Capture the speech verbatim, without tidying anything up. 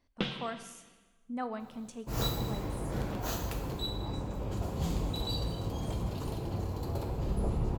Of course, no one can take your place.